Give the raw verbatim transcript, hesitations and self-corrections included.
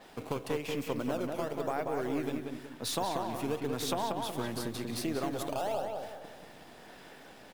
a quotation from another part of the Bible or even a song. If you look in the Psalms, for instance, you can see that almost all